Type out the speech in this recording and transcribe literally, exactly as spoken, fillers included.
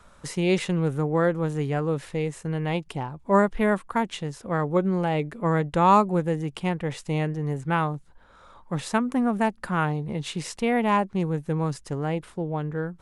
Association with the word was a yellow face and a nightcap, or a pair of crutches, or a wooden leg, or a dog with a decanter stand in his mouth, or something of that kind, and she stared at me with the most delightful wonder.